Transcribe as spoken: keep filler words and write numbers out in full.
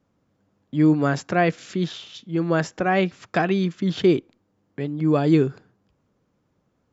you must try fish you must try Curry Fish Head when you are here